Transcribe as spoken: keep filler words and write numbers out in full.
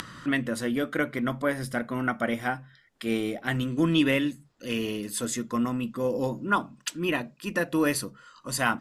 O sea, yo creo que no puedes estar con una pareja que a ningún nivel eh, socioeconómico o no, mira, quita tú eso. O sea,